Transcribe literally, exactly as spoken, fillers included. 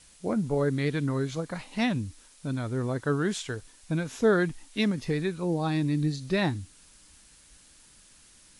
One boy made a noise like a hen, another like a rooster, and a third imitated a lion in his den.